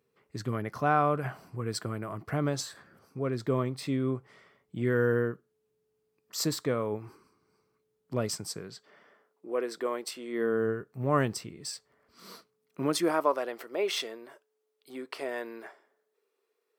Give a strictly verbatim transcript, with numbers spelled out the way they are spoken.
is going to cloud, what is going to on-premise, what is going to your Cisco licenses, what is going to your warranties. And once you have all that information, you can